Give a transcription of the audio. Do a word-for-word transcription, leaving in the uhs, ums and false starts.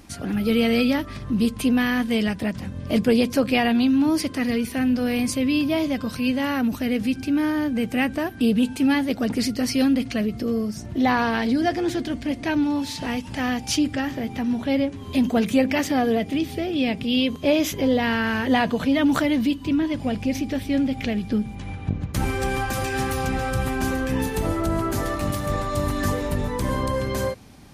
Son la mayoría de ellas víctimas de la trata. El proyecto que ahora mismo se está realizando en Sevilla es de acogida a mujeres víctimas de trata y víctimas de cualquier situación de esclavitud. La ayuda que nosotros prestamos a estas chicas, a estas mujeres, en cualquier casa de adoratrices, y aquí es la, la acogida a mujeres víctimas de cualquier situación de esclavitud.